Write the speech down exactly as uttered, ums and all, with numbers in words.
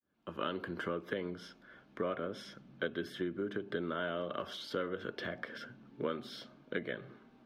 of uncontrolled things brought us a distributed denial of service attack once again.